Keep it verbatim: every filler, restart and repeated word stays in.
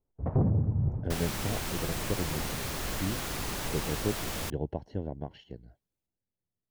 Un instant et dans la cérémonie, puis, tête à tête, ils repartirent vers Marchiennes.